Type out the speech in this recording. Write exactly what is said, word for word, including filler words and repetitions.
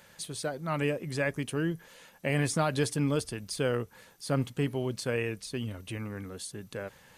It's not exactly true, and it's not just enlisted. So some people would say it's, you know, junior enlisted. Uh,